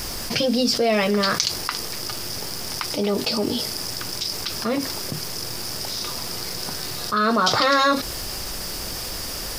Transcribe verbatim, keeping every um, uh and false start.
Pinky swear I'm not. And don't kill me. I'm, I'm a pal.